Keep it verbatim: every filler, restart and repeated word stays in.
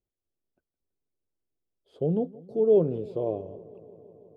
その頃にさ